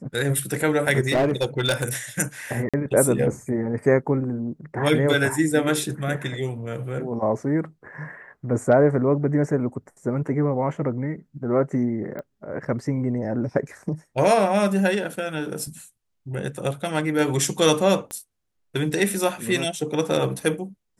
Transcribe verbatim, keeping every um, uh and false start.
هي مش متكامله حاجه، بس دي عارف، كده كلها. هي قلة بس أدب يا بس يعني فيها كل التحلية وجبه لذيذه والتحديق مشيت معاك اليوم، فاهم. والعصير. بس عارف الوجبة دي مثلا اللي كنت زمان تجيبها بعشرة جنيه، دلوقتي خمسين جنيه أقل حاجة. اه اه دي حقيقه فعلا للاسف، بقت ارقام عجيبه قوي. والشوكولاتات، طب انت ايه في صح في نوع شوكولاته بتحبه؟